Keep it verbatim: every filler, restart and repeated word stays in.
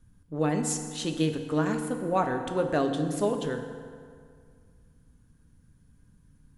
Once she gave a glass of water to a Belgian soldier.